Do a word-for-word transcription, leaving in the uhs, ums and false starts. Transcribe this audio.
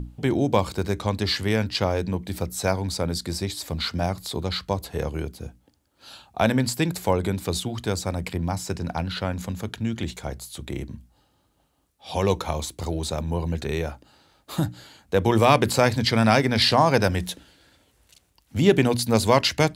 Beobachtete konnte schwer entscheiden, ob die Verzerrung seines Gesichts von Schmerz oder Spott herrührte. Einem Instinkt folgend versuchte er seiner Grimasse den Anschein von Vergnüglichkeit zu geben. »Holocaust-Prosa«, murmelte er. »Der Boulevard bezeichnet schon ein eigenes Genre damit. Wir benutzen das Wort spöttisch.